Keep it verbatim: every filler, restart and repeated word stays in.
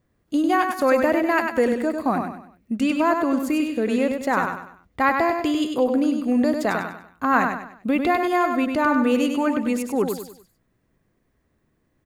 ᱤᱧᱟᱜ ᱥᱚᱭᱫᱟ ᱨᱮᱱᱟᱜ ᱛᱟᱹᱞᱠᱟᱹ ᱠᱷᱚᱱ ᱰᱤᱵᱷᱟ ᱛᱩᱞᱥᱤ ᱦᱟᱹᱲᱭᱟᱹᱨ ᱪᱟ, ᱴᱟᱴᱟ ᱴᱤ ᱚᱜᱱᱤ ᱜᱩᱰᱟᱹ ᱪᱟ ᱟᱨ ᱵᱨᱤᱴᱟᱱᱤᱭᱟ ᱵᱷᱤᱴᱟ ᱢᱮᱨᱤ ᱜᱳᱞᱰ ᱵᱤᱥᱠᱩᱴᱥ